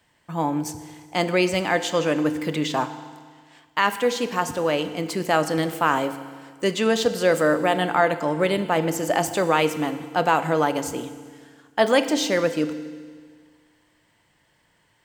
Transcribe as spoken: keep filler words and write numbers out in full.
homes and raising our children with Kedusha. After she passed away in two thousand five, the Jewish Observer ran an article written by Missus Esther Reisman about her legacy. I'd like to share with you